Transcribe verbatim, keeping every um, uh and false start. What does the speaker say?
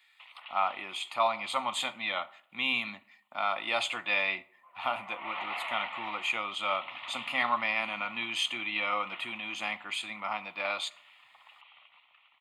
uh, is telling you. Someone sent me a meme uh, yesterday uh, that was kind of cool. It shows uh, some cameraman in a news studio and the two news anchors sitting behind the desk.